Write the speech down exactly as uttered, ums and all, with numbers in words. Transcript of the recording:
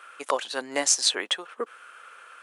He thought it unnecessary to